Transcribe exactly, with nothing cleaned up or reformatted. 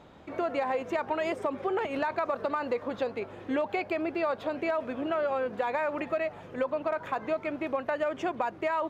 दिखाई आपण ए संपूर्ण इलाका वर्तमान देखुंट लोके केमिति अच्छा विभिन्न जगह गुड़िक लोकंर खाद्य केमिति बंटा जाउछ बात्या